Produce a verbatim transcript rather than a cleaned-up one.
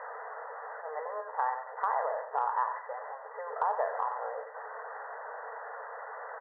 In the meantime, Tyler saw action in two other operations.